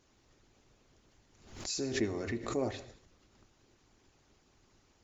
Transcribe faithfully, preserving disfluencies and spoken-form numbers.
Царева Рекорд.